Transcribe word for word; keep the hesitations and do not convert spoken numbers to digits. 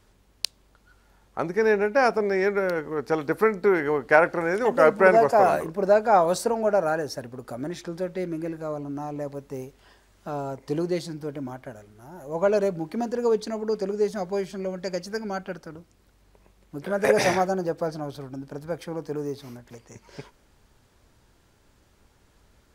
అందుకని ఏంటంటే అతను చాలా డిఫరెంట్ క్యారెక్టర్ అనేది ఒక అభిప్రాయానికి వస్తుంది. ఇప్పుడు దాకా అవసరం కూడా రాలేదు సార్. ఇప్పుడు కమ్యూనిస్టులతోటి మింగిల్ కావాలన్నా లేకపోతే తెలుగుదేశంతో మాట్లాడాలన్నా, ఒకవేళ రేపు ముఖ్యమంత్రిగా వచ్చినప్పుడు తెలుగుదేశం అపోజిషన్లో ఉంటే ఖచ్చితంగా మాట్లాడతాడు. ముఖ్యమంత్రిగా సమాధానం చెప్పాల్సిన అవసరం ఉంటుంది ప్రతిపక్షంలో తెలుగుదేశం ఉన్నట్లయితే.